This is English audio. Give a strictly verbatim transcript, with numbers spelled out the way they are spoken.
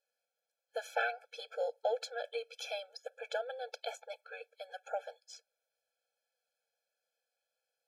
The Fang people ultimately became the predominant ethnic group in the province.